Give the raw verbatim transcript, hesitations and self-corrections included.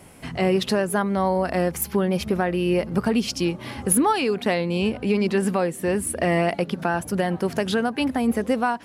Jeszcze za mną wspólnie śpiewali wokaliści z mojej uczelni, Uni Jazz Voices, ekipa studentów, także no piękna inicjatywa.